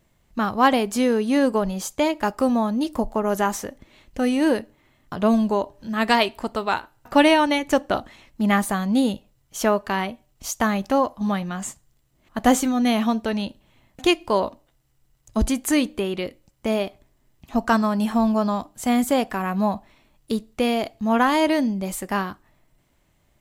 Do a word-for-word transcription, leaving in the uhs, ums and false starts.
まあ、我十有語にして学問に志すという論語、長い言葉。これをね、ちょっと皆さんに紹介したいと思います。私もね、本当に結構落ち着いているって他の日本語の先生からも言ってもらえるんですが、